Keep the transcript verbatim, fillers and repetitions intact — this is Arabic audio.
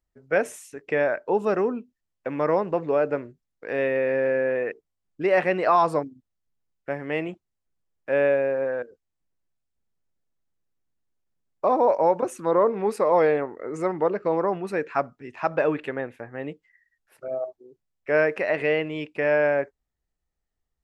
بس كاوفرول مروان بابلو ادم آه... ليه اغاني اعظم. فاهماني؟ اه. اه هو هو بس مروان موسى اه يعني زي ما بقول لك، هو مروان موسى يتحب يتحب قوي كمان. فاهماني؟ ف ك... كاغاني ك